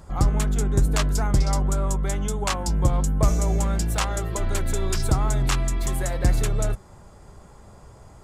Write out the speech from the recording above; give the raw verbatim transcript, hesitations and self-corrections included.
I want you to step beside me, I will bend you over. Fuck her one time, fuck her two times. She said that she loves